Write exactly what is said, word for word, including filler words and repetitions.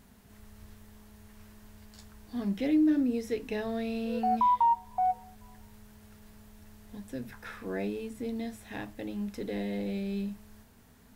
I'm getting my music going. Lots of craziness happening today.